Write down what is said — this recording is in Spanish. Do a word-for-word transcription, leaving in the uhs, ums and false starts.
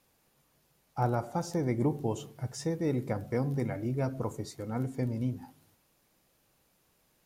A la fase de grupos accede el campeón de la Liga Profesional Femenina.